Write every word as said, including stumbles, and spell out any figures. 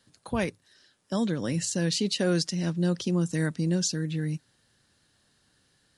quite elderly, so she chose to have no chemotherapy, no surgery.